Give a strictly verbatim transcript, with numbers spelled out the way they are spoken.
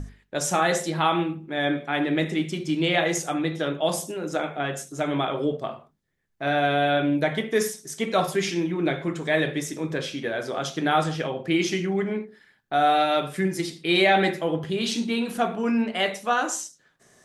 Das heißt, die haben ähm, eine Mentalität, die näher ist am Mittleren Osten als, sagen wir mal, Europa. Ähm, da gibt es, es gibt auch zwischen Juden dann kulturelle bisschen Unterschiede. Also aschkenasische, europäische Juden äh, fühlen sich eher mit europäischen Dingen verbunden, etwas.